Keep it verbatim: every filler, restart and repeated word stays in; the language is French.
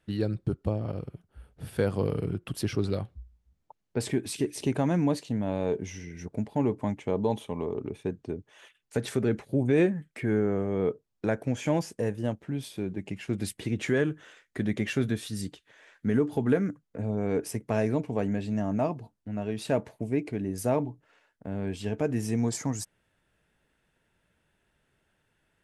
l'I A ne peut pas euh, faire euh, toutes ces choses-là. Parce que ce qui est, ce qui est quand même, moi, ce qui m'a. Je, je comprends le point que tu abordes sur le, le fait de. En fait, il faudrait prouver que la conscience, elle vient plus de quelque chose de spirituel que de quelque chose de physique. Mais le problème, euh, c'est que par exemple, on va imaginer un arbre. On a réussi à prouver que les arbres, euh, je dirais pas des émotions,